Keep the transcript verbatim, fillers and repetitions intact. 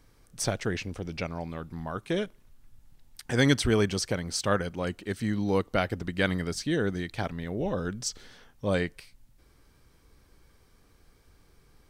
saturation for the general nerd market. I think it's really just getting started. Like, if you look back at the beginning of this year, the Academy Awards, like,